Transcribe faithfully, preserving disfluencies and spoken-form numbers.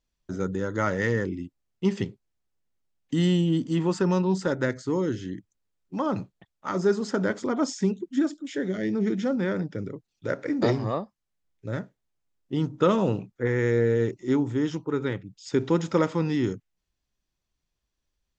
a D H L, enfim. E, e você manda um Sedex hoje, mano, às vezes o Sedex leva cinco dias para chegar aí no Rio de Janeiro, entendeu? Dependendo, Aham. né? Então, é, eu vejo, por exemplo, setor de telefonia.